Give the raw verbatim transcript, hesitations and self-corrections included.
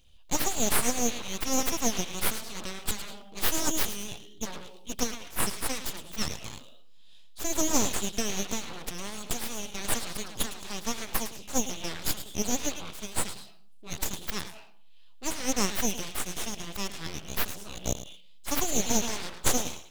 而且有时候我觉得这个人的生活当中，有时候其实有一个形象存在的。书中有提到一个我觉得就是描写我这种状态非常自己自己的描写，也就是我分享我情感，我想要把自己的情绪留在他人的生活里，其实也可以让人去